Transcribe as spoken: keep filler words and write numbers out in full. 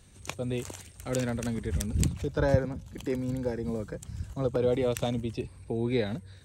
അപ്പം എന്തേ അവിടെ നിന്ന് രണ്ടെണ്ണം കിട്ടിയിട്ടുണ്ട്. അപ്പോൾ ഇത്രയായിരുന്നു കിട്ടിയ മീനും കാര്യങ്ങളുമൊക്കെ. നമ്മൾ പരിപാടി അവസാനിപ്പിച്ച് പോവുകയാണ്.